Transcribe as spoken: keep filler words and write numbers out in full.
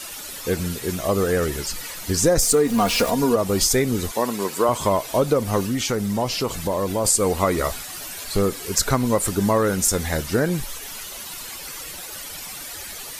in, in other areas. So it's coming off a Gemara in Sanhedrin.